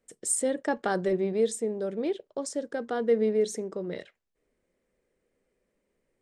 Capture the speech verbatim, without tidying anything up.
¿Ser capaz de vivir sin dormir o ser capaz de vivir sin comer?